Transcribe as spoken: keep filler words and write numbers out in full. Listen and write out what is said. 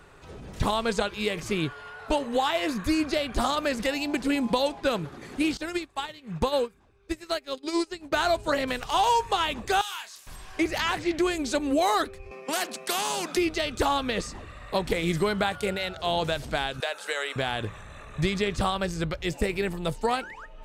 Thomas dot E X E. But why is D J Thomas getting in between both of them? He shouldn't be fighting both. This is like a losing battle for him. And oh my gosh, he's actually doing some work. Let's go, D J Thomas. Okay, he's going back in and oh, that's bad. That's very bad. D J Thomas is, is taking it from the front.